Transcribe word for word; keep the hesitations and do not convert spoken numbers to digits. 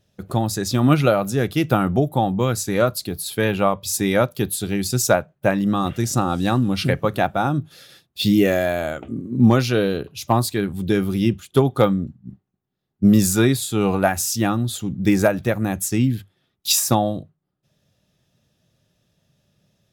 concession. Moi, je leur dis, OK, t'as un beau combat, c'est hot ce que tu fais, genre, puis c'est hot que tu réussisses à t'alimenter sans viande. Moi, je serais pas capable. Puis, euh, moi, je, je pense que vous devriez plutôt comme miser sur la science ou des alternatives qui sont